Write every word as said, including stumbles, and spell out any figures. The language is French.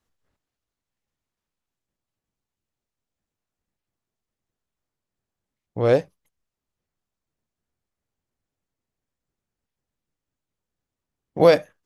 Ouais. Ouais.